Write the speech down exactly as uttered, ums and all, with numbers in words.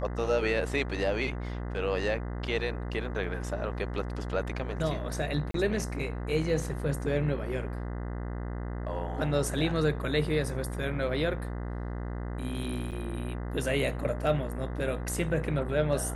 O todavía, sí, pues ya vi, pero ya quieren, quieren regresar, ¿o qué? Plat- Pues platícame el No, o chisme. sea, el problema es que ella se fue a estudiar en Nueva York. Cuando Oh, ya. salimos del colegio, ella se fue a estudiar en Nueva York y pues ahí ya cortamos, ¿no? Pero siempre que nos vemos,